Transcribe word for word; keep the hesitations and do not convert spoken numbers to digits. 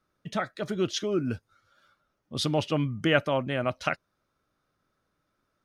tacka för Guds skull. Och så måste de beta av den ena tack.